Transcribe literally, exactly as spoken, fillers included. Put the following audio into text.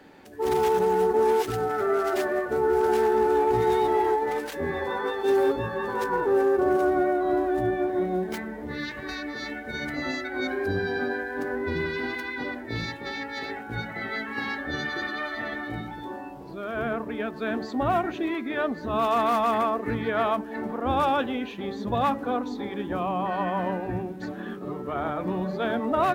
Zem smaržīgiem zāriem, brāļi, šis vakars ir jauks, vēlu zem